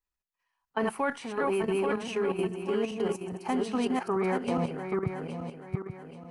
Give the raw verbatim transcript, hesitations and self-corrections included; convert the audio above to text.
Unfortunately, the injury is deemed as potentially career-ending.